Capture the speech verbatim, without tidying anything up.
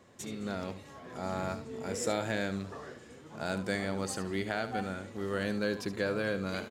No, uh, I saw him. I think I was in rehab, and uh, we were in there together, and uh,